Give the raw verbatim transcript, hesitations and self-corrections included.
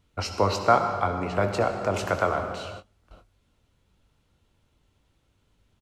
Resposta al missatge dels catalans.